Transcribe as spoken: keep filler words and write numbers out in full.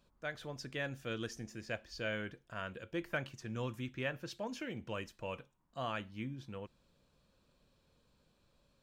Thanks once again for listening to this episode, and a big thank you to NordVPN for sponsoring Blades Pod. I use Nord.